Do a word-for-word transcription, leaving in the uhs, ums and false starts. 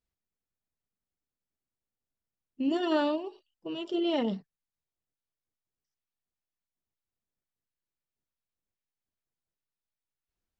Não, como é que ele é?